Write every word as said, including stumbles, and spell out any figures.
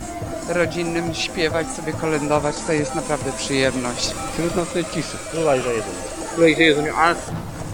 rodzinnym śpiewać, sobie kolędować, to jest naprawdę przyjemność. Trudno sobie ciszy. Króla i za jedzenie. Króla i za jedzenie, a